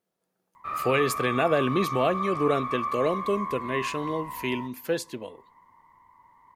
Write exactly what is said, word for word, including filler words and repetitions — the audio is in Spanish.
Fue estrenada el mismo año durante el Toronto International Film Festival.